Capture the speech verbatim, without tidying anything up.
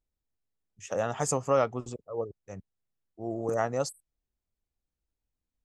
مش يعني حاسس اتفرج على الجزء الاول والثاني. ويعني يا اسطى